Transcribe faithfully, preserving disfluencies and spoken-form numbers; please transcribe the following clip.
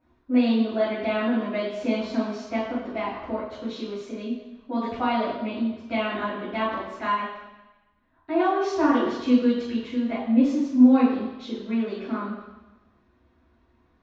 laying the letter down on the red sandstone step of the back porch where she was sitting, while the twilight rained down out of a dappled sky. I always thought it was too good to be true that Missus Morgan should really come.